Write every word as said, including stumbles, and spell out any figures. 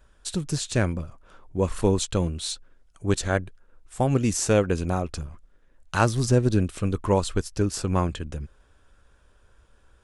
Most of this chamber were four stones, which had formerly served as an altar, as was evident from the cross which still surmounted them.